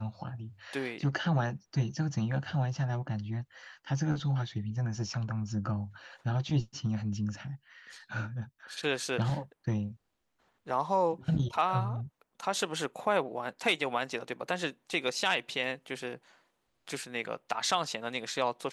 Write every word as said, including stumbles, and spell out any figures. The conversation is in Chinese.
很华丽。对，就看完，对，这个整一个看完下来，我感觉他这个作画水平真的是相当之高，然后剧情也很精彩。是是。然后对，然后那你他嗯。他是不是快完？他已经完结了，对吧？但是这个下一篇就是就是那个打上弦的那个是要做